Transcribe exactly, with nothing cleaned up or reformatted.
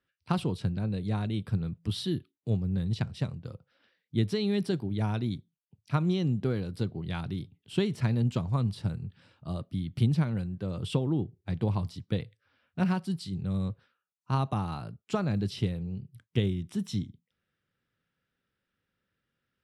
他所承担的压力可能不是我们能想象的，也正因为这股压力，他面对了这股压力，所以才能转换成呃比平常人的收入来多好几倍。那他自己呢，他把赚来的钱给自己，